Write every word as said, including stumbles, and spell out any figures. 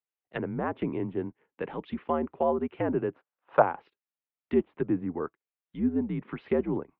and a matching engine that helps you find quality candidates fast. Ditch the busy work. Use Indeed for scheduling.